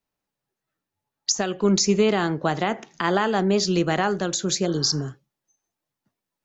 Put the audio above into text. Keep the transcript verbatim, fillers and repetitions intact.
Se'l considera enquadrat a l'ala més liberal del socialisme.